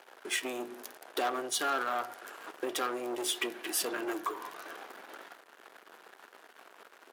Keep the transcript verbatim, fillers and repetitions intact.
Sri Damansara, Returning District, Selangor.